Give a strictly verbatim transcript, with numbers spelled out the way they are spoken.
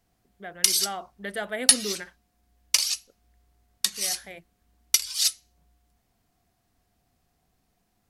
แบบนั้นอีกรอบเดี๋ยวจะเอาไปให้คุณดูนะโอเคโอเค